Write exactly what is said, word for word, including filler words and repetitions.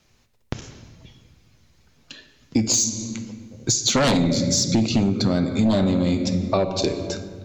It's strange speaking to an inanimate object.